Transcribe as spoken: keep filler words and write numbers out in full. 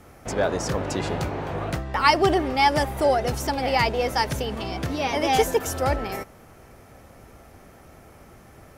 about this competition. I would have never thought of some of the ideas I've seen here. Yeah, it's just extraordinary.